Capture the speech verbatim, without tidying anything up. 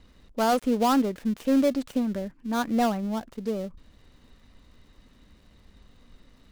whilst he wandered from chamber to chamber, not knowing what to do.